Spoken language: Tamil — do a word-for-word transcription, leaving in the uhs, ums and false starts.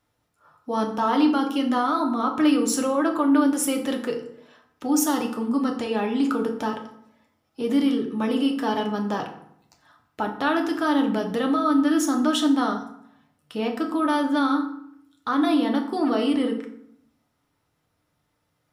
உன் தாலி பாக்கியந்தான் மாப்பிள்ளையை உசுரோடு கொண்டு வந்து சேர்த்திருக்கு. பூசாரி குங்குமத்தை அள்ளி கொடுத்தார். எதிரில் மளிகைக்காரர் வந்தார். பட்டாளத்துக்காரர் பத்திரமா வந்தது சந்தோஷந்தான், கேட்கக்கூடாதுதான், ஆனால் எனக்கும் வயிறு இருக்கு.